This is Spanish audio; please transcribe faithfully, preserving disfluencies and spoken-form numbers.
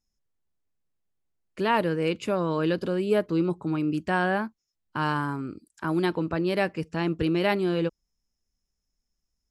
Claro, de hecho, el otro día tuvimos como invitada a, a una compañera que está en primer año de